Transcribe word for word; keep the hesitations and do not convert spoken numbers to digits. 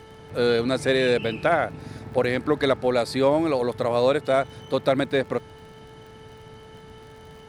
eh, una serie de desventajas. Por ejemplo, que la población o los trabajadores están totalmente desprotegidos.